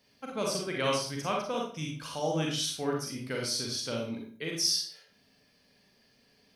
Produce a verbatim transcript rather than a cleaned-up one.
Talk about something else. We talked about the college sports ecosystem. It's